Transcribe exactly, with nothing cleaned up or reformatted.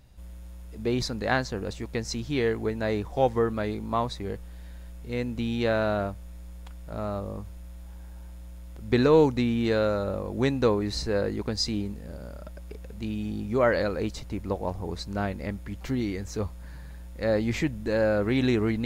based on the answer. As you can see here, when I hover my mouse here in the uh, uh, below the uh, window is uh, you can see uh, the U R L H T T P localhost nine M P three, and so uh, you should uh, really rename